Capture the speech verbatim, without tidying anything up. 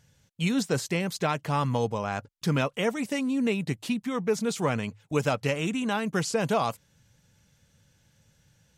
Use the Stamps dot com mobile app to mail everything you need to keep your business running with up to eighty-nine percent off